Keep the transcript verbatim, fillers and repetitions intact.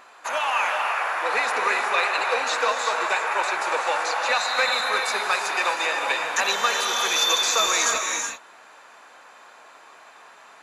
Well, here's the replay, and it all starts off with that cross into the box, just begging for a teammate to get on the end of it, and he makes the finish look so easy.